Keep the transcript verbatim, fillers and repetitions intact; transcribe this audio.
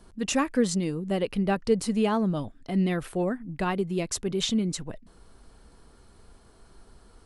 The trackers knew that it conducted to the Alamo and therefore guided the expedition into it.